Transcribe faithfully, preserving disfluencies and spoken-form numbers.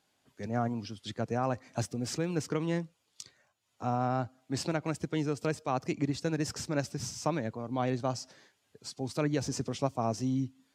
Geniální, můžu to říkat já, ale já si to myslím neskromně. A my jsme nakonec ty peníze dostali zpátky, i když ten risk jsme nesli sami. Jako normálně, když vás spousta lidí asi si prošla fází,